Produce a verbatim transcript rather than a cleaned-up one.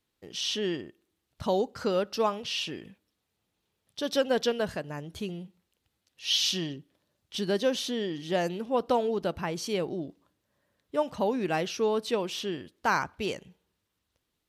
是头壳装屎，这真的真的很难听。屎指的就是人或动物的排泄物，用口语来说就是大便。